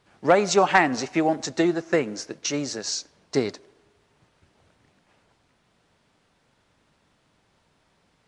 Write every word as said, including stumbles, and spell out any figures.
Raise your hands if you want to do the things that Jesus did.